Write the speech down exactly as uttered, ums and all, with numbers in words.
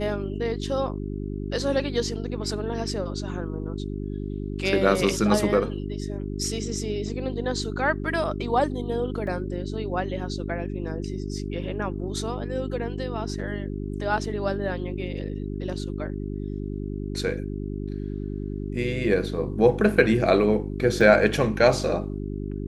Em, de hecho, eso es lo que yo siento que pasa con las gaseosas, al menos. Sí, las Que hacen está azúcar. bien, dicen, sí, sí, sí, dice que no tiene azúcar, pero igual tiene edulcorante, eso igual es azúcar al final. Si, si es en abuso, el edulcorante va a ser, te va a hacer igual de daño que el, el azúcar. Sí. Y eso. ¿Vos preferís algo que sea hecho en casa